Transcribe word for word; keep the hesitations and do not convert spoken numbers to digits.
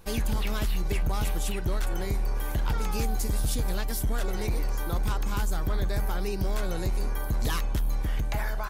You talking like you big boss, but you a dork, little nigga. I be getting to this chicken like a squirt, little nigga. No Popeyes, I run it up, I need more, little nigga. Yeah. Everybody.